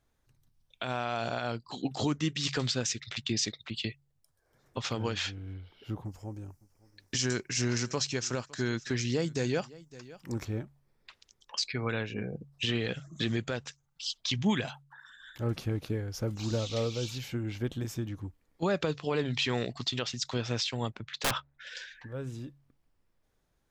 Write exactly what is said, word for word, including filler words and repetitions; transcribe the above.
Ah, gros, gros débit comme ça, c'est compliqué, c'est compliqué. Enfin Ouais, bref, je, je comprends bien. je, je, je pense qu'il va falloir que, que j'y aille d'ailleurs, Ok. parce que voilà, je, j'ai, euh, j'ai mes pattes qui, qui bouent là. Ok, ok, ça boule là. Bah, vas-y, je, je vais te laisser du coup. Ouais, pas de problème, et puis on continue cette conversation un peu plus tard. Vas-y.